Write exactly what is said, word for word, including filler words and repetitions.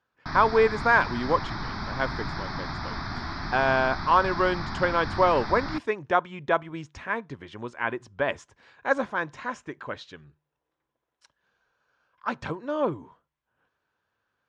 How weird is that? Were you watching me? I have fixed my fence though. Uh, Arne Rund twenty-nine twelve. When do you think W W E's tag division was at its best? That's a fantastic question. I don't know.